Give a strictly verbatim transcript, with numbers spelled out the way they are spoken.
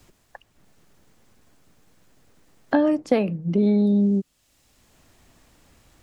เออเจ๋งดี